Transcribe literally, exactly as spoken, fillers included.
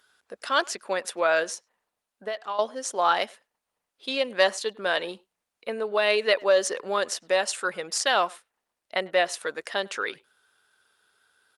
The consequence was that all his life he invested money in the way that was at once best for himself and best for the country.